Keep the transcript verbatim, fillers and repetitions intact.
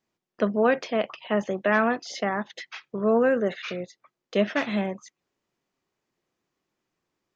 The Vortec has a balanced shaft, roller lifters, different heads,